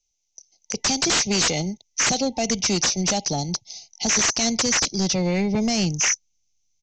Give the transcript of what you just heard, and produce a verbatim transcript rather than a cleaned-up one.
The Kentish region, settled by the Jutes from Jutland, has the scantiest literary remains.